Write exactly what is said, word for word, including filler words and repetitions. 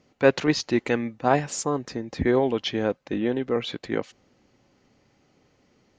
Patristic and Byzantine theology at the University of